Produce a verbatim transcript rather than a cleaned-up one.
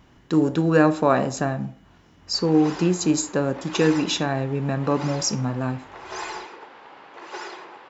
to do well for exam. So this is the teacher which I remember most in my life.